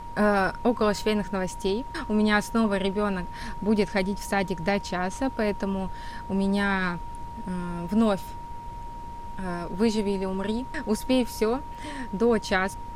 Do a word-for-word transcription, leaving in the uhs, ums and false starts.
э, около швейных новостей. У меня снова ребенок будет ходить в садик до часа, поэтому у меня э, вновь э, «Выживи или умри». Успей все до часа.